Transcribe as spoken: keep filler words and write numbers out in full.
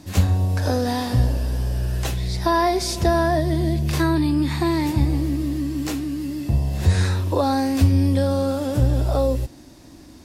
collapse, I start counting hands. One door